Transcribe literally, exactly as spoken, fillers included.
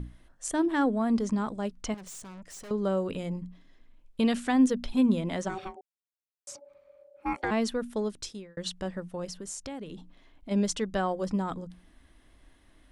Somehow one does not like to have sunk so low in, in a friend's opinion as I had. Her eyes were full of tears, but her voice was steady, and Mister Bell was not looking.